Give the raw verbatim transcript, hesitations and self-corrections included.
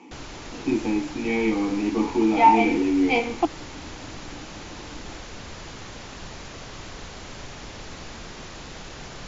Since it's near your neighborhood, like, yeah, near and, the area. And